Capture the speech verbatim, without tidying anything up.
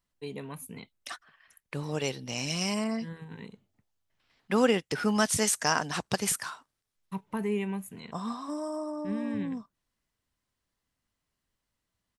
入れますね。ローレルね。はい。ローレルって粉末ですか？あの葉っぱですか？葉っぱで入れますね。あうん。あ。